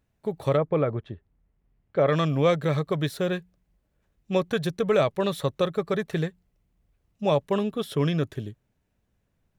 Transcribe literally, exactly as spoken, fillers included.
କୁ ଖରାପ ଲାଗୁଚି, କାରଣ ନୂଆ ଗ୍ରାହକ ବିଷୟରେ ମୋତେ ଯେତେବେଳେ ଆପଣ ସତର୍କ କରିଥିଲେ, ମୁଁ ଆପଣଙ୍କୁ ଶୁଣିନଥିଲି।